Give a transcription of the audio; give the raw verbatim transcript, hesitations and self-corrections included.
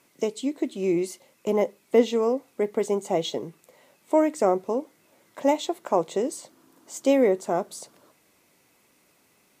that you could use in a visual representation. For example, clash of cultures, stereotypes,